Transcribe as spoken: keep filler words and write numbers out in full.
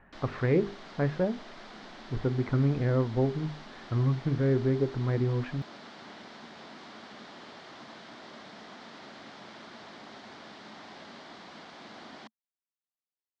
Afraid? I said, with a becoming air of boldness, and looking very big at the mighty ocean.